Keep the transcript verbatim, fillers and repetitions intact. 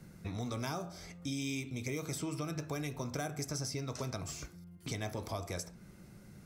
Mundo Now. Y mi querido Jesús, ¿dónde te pueden encontrar? ¿Qué estás haciendo? Cuéntanos. Aquí en Apple Podcast.